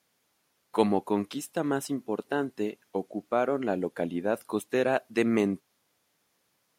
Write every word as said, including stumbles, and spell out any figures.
Como conquista más importante, ocuparon la localidad costera de Ment.